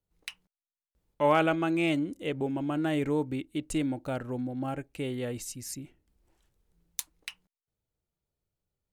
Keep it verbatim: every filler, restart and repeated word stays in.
Ohala mang'eny e boma ma Nairobi itimo kar romo mar K I C C.